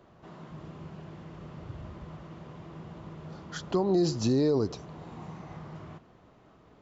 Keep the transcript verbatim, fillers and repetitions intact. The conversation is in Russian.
что мне сделать